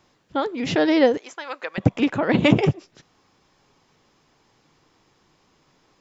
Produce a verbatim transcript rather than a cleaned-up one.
Huh? Usually the it's not even grammatically correct